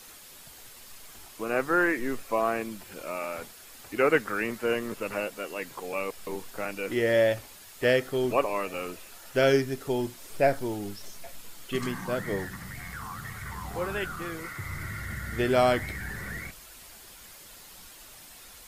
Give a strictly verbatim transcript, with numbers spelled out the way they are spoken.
Whenever you find, uh, you know the green things that ha that like glow, kind of? Yeah, they're called... What are those? Those are called Sevils. Jimmy Seville. What do they do? They like...